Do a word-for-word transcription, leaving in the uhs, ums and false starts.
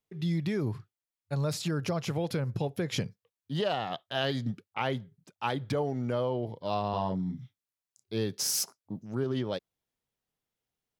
do you do? Unless you're John Travolta in Pulp Fiction. Yeah, I I I don't know. Um, it's really like